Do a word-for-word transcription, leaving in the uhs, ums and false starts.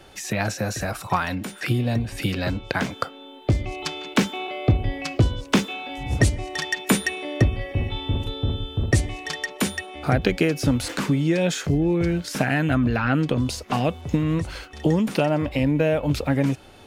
sehr, sehr, sehr freuen. Vielen, vielen Dank. Heute geht es ums Queer, Schwul, Sein am Land, ums Outen und dann am Ende ums Organisieren.